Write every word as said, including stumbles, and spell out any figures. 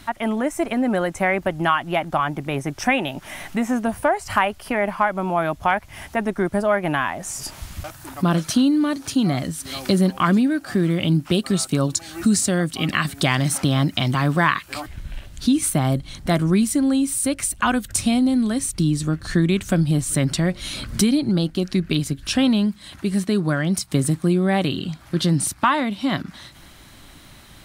Enlisted in the military but not yet gone to basic training. This is the first hike here at Hart Memorial Park that the group has organized. Martin Martinez is an Army recruiter in Bakersfield who served in Afghanistan and Iraq. He said that recently six out of ten enlistees recruited from his center didn't make it through basic training because they weren't physically ready, which inspired him